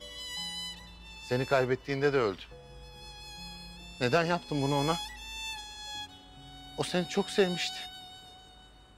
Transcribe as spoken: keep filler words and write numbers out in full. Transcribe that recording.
Seni kaybettiğinde de öldü. Neden yaptın bunu ona? O seni çok sevmişti.